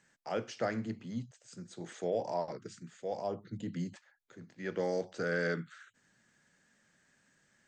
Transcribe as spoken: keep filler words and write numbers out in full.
Alpsteingebiet, das sind so Voral, das ist ein Voralpengebiet, könnten wir dort äh,